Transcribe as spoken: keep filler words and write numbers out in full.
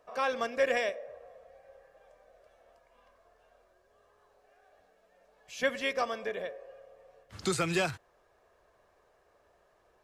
काल मंदिर है, शिव जी का मंदिर है। तू समझा?